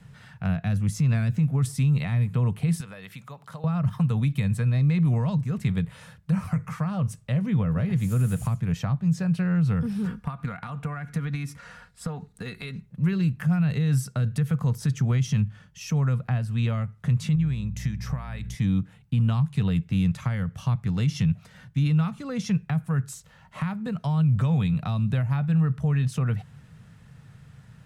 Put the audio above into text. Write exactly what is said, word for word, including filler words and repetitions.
uh, as we've seen. And I think we're seeing anecdotal cases of that. If you go, go out on the weekends, and then maybe we're all guilty of it, there are crowds everywhere, right? Yes. If you go to the popular shopping centers or mm-hmm. popular outdoor activities. So it, it really kind of is a difficult situation, short of as we are continuing to try to inoculate the entire population. The inoculation efforts have been ongoing. Um, there have been reported sort of